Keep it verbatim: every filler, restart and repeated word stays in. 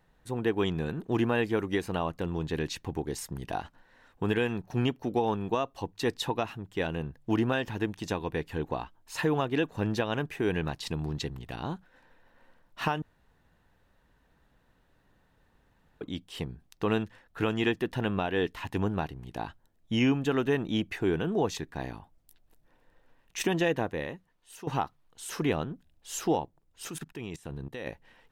송되고 있는 우리말 겨루기에서 나왔던 문제를 짚어보겠습니다. 오늘은 국립국어원과 법제처가 함께하는 우리말 다듬기 작업의 결과 사용하기를 권장하는 표현을 맞히는 문제입니다. 한 익힘 또는 그런 일을 뜻하는 말을 다듬은 말입니다. 이음절로 된 이 표현은 무엇일까요? 출연자의 답에 수학, 수련, 수업, 수습 등이 있었는데